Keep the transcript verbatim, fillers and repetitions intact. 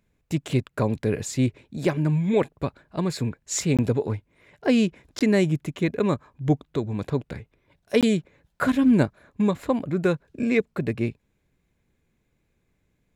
Ticket counter ꯑꯁꯤ ꯌꯥꯝꯅ ꯃꯣꯠꯄ ꯑꯃꯁꯨꯡ ꯁꯦꯡꯗꯕ ꯑꯣꯏ꯫ ꯑꯩ ꯆꯦꯟꯅꯥꯏꯒꯤ ꯇꯤꯀꯦꯠ ꯑꯃ ꯕꯨꯛ ꯇꯧꯕ ꯃꯊꯧ ꯇꯥꯏ, ꯑꯩ ꯀꯔꯝꯅ ꯃꯐꯝ ꯑꯗꯨꯗ ꯂꯦꯞꯀꯗꯒꯦ?